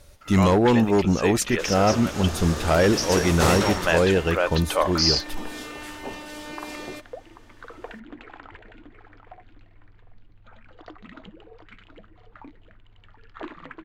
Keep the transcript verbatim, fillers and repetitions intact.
Die Mauern wurden ausgegraben und zum Teil originalgetreu rekonstruiert.